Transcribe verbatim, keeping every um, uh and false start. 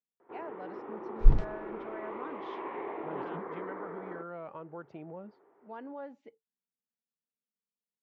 Yeah, let us continue to enjoy our lunch. Nice. Um, Do you remember who your uh, onboard team was? One was